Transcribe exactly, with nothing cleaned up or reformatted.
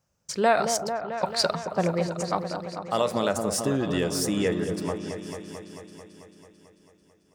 löst också, själva vetenskapen. Alla som har läst en studie ser ju liksom att